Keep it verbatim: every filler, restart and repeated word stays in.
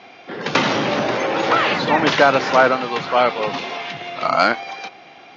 Stormy's got to slide under those fireballs. Alright.